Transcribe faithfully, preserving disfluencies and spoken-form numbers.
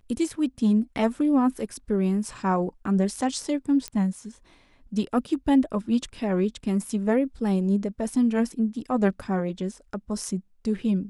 It is within everyone's experience how, under such circumstances, the occupant of each carriage can see very plainly the passengers in the other carriages opposite to him.